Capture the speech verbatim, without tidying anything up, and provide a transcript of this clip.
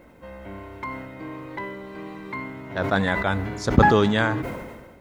Saya tanyakan, sebetulnya